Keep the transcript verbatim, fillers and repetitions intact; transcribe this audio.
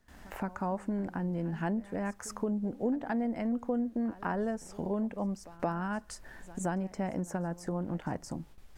verkaufen an den Handwerkskunden und an den Endkunden alles rund ums Bad, Sanitärinstallation und Heizung.